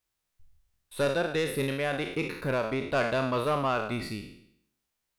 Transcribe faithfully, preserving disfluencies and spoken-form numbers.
ਸਦਰ ਦੇ ਸਿਨਮਿਆਂ ਦੀ ਇੱਕ ਖ਼ਰਾਬੀ ਤੁਹਾਡਾ ਮਜ਼ਾ ਮਾਰਦੀ ਸੀ।